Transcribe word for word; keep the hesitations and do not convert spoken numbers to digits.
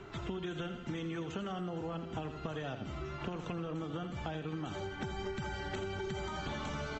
Studiyadan men Ýogşan Anurwan alyp barýarym. Tolkunlarymyzdan aýrylma.